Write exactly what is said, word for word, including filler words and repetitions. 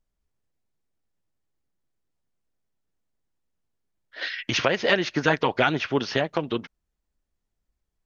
Ich weiß ehrlich gesagt auch gar nicht, wo das herkommt und